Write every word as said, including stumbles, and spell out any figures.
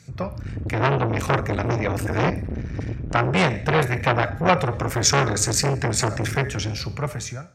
quedando mejor que la media O C D E. También tres de cada cuatro profesores se sienten satisfechos en su profesión.